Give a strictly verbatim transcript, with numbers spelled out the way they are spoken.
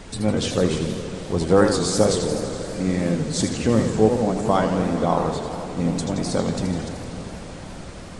His administration was very successful in securing four point five million dollars in twenty seventeen.